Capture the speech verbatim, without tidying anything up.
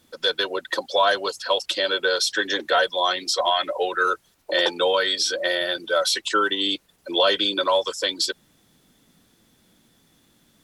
that they would comply with Health Canada stringent guidelines on odor and noise and uh, security and lighting and all the things that